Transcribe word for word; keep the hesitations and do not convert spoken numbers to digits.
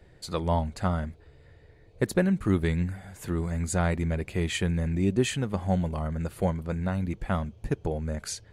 It's a long time. It's been improving through anxiety medication and the addition of a home alarm in the form of a ninety pound Pitbull mix.